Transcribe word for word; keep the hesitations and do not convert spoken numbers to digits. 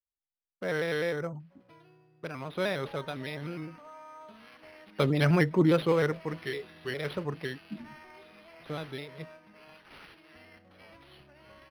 Pero, pero no sé, o sea, también, también es muy curioso ver porque, ver eso porque, o sea, de-